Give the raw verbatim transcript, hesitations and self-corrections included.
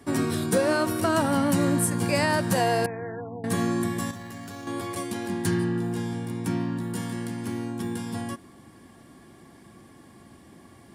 we'll fall together.